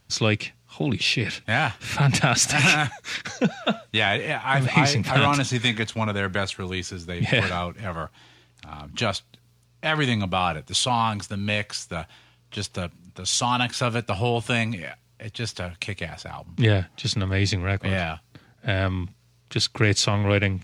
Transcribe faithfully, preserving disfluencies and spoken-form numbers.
It's like, holy shit. Yeah. Fantastic. yeah, I, I, I honestly think it's one of their best releases they've yeah. put out ever. Uh, just everything about it. The songs, the mix, the just the, the sonics of it, the whole thing. Yeah, it's just a kick-ass album. Yeah, just an amazing record. Yeah. Um, just great songwriting,